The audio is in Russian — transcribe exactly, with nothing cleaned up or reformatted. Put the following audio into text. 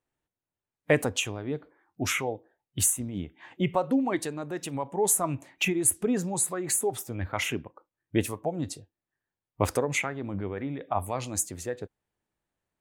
Этот человек ушел из семьи. И подумайте над этим вопросом через призму своих собственных ошибок. Ведь вы помните, во втором шаге мы говорили о важности взять